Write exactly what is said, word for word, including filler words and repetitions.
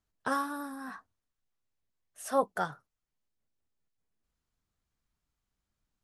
ああ、そうか。